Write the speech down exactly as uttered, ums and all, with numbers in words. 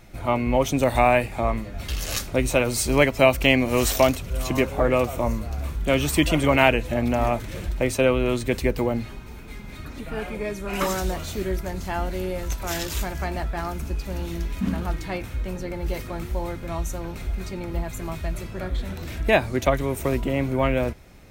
Um, emotions are high. Um, like I said, it was, it was like a playoff game. It was fun to, to be a part of. Um, you know, it was just two teams going at it, and uh, like I said, it was, it was good to get the win. Do you feel like you guys were more on that shooter's mentality as far as trying to find that balance between, you know, how tight things are going to get going forward, but also continuing to have some offensive production? Yeah, we talked about before the game. We wanted to